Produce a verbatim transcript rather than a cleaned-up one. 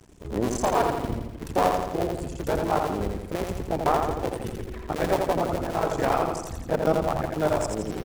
Nesse salário, os quatro poucos estiverem na linha de frente de combate ao Covid. A melhor forma de homenageá-los é dando uma remuneração justa.